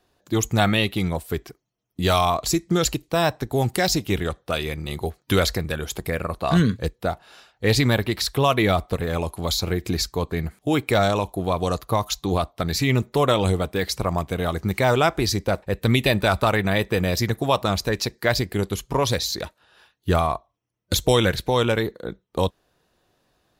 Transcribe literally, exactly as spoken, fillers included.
just nämä making-offit. Ja sitten myöskin tämä, että kun on käsikirjoittajien niin kuin työskentelystä kerrotaan, mm. että esimerkiksi Gladiaattori-elokuvassa Ridley Scottin huikea elokuva vuodelta kaksituhatta, niin siinä on todella hyvät ekstramateriaalit. Ne käy läpi sitä, että miten tämä tarina etenee. Siinä kuvataan sitä itse käsikirjoitusprosessia. Ja spoileri, spoileri,